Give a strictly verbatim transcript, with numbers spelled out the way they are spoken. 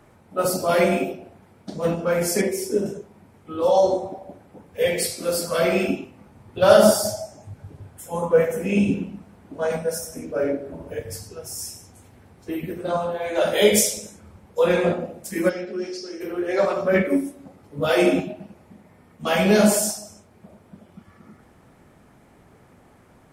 plus y one by six log x plus y plus four by three minus three by two x plus, तो ये कितना हो जाएगा x और three by two x को equal हो जाएगा one by two y minus